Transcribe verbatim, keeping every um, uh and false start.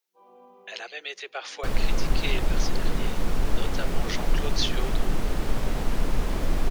Elle a même été parfois critiquée par ces derniers, notamment Jean-Claude Suaude.